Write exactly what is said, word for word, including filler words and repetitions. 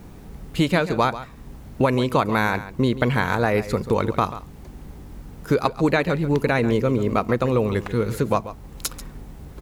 พี่แค่รู้สึกว่าวันนี้ก่อนมามีปัญหาอะไรส่วนตัวหรือเปล่าคือเอาพูดได้เท่าที่พูดก็ได้มีก็มีแบบไม่ต้องลงลึกเลยรู้สึกแบบ